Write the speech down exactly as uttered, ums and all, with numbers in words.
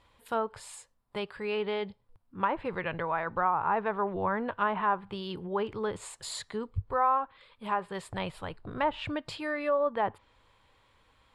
Folks, they created my favorite underwire bra I've ever worn. I have the weightless scoop bra. It has this nice like mesh material that's